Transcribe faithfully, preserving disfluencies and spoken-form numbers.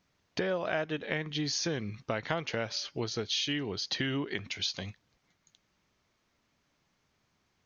Dale added Angie's sin, by contrast, was that she was too interesting.